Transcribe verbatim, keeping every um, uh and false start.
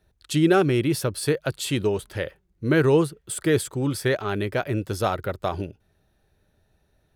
چینا میری سب سے اچھی دوست ہے۔ میں روز اس کے اسکول سے آنے کا انتظار کرتا ہوں۔